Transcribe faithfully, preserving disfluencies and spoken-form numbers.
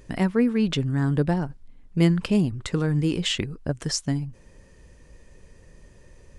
Every region round about, men came to learn the issue of this thing.